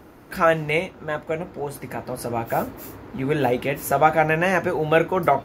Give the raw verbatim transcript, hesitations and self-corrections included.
खान ने, मैं आपको ना पोस्ट दिखाता हूँ सबा का, यू विल लाइक इट। सबा खान ने ना यहाँ पे उमर को डॉक्टर